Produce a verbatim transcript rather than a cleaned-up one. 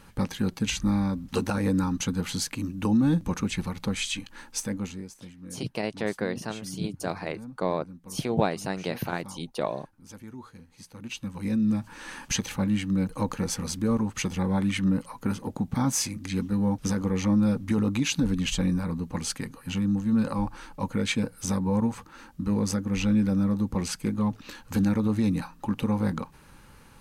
patriotyczna dodaje nam przede wszystkim dumy, poczucie wartości z tego, że jesteśmy... 設計最具心思就係個超衛生嘅筷子座。 Zawieruchy historyczne, wojenne. Przetrwaliśmy okres rozbiorów, przetrwaliśmy okres okupacji, gdzie było zagrożone biologiczne wyniszczenie narodu polskiego. Jeżeli mówimy o okresie zaborów, było zagrożenie dla narodu polskiego wynarodowienia kulturowego.